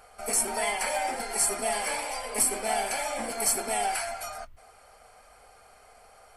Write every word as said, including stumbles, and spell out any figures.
It's the bag, it's the bag, it's the bag, it's the bag.